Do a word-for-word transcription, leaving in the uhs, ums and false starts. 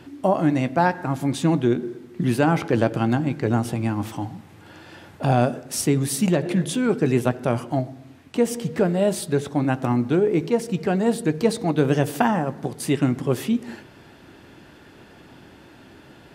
a un impact en fonction de l'usage que l'apprenant et que l'enseignant en feront. Euh, c'est aussi la culture que les acteurs ont. Qu'est-ce qu'ils connaissent de ce qu'on attend d'eux et qu'est-ce qu'ils connaissent de qu'est-ce qu'on devrait faire pour tirer un profit